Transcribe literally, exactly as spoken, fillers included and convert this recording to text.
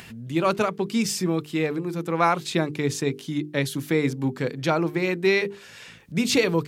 Dirò tra pochissimo chi è venuto a trovarci, anche se chi è su Facebook già lo vede. Dicevo